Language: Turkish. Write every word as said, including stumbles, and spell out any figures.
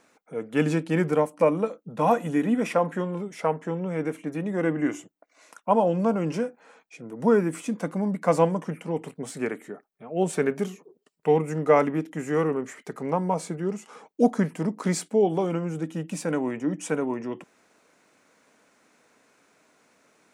gelecek yeni draftlarla daha ileri ve şampiyonluğu, şampiyonluğu hedeflediğini görebiliyorsun. Ama ondan önce şimdi bu hedef için takımın bir kazanma kültürü oturtması gerekiyor. Yani on senedir doğru düzgün galibiyet gözü görmemiş bir takımdan bahsediyoruz. O kültürü Chris Paul'la önümüzdeki iki sene boyunca, üç sene boyunca oturtması